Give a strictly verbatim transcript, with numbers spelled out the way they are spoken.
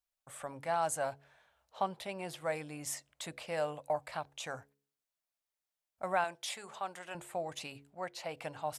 from Gaza, hunting Israelis to kill or capture. Around two hundred forty were taken hostage.